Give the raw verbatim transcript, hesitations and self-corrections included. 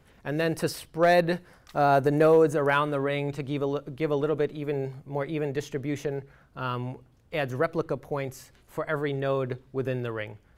and then to spread uh, the nodes around the ring to give a, give a little bit even more even distribution, um, adds replica points for every node within the ring.